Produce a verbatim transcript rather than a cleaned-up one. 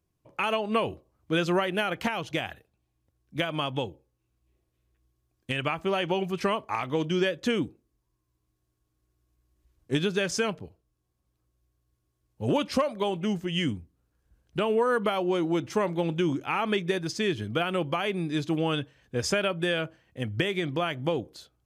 I don't know. But as of right now, the couch got it. Got my vote. And if I feel like voting for Trump, I'll go do that too. It's just that simple. Well, what Trump gonna do for you? Don't worry about what, what Trump gonna do. I'll make that decision. But I know Biden is the one that sat up there and begging black votes.